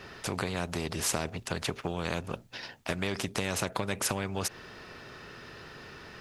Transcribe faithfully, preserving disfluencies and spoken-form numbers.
tu ganhar dele, sabe? Então, tipo, é, é meio que tem essa conexão emocional